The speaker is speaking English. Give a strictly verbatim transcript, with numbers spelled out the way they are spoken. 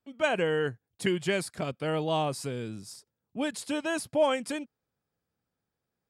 better to just cut their losses, which to this point in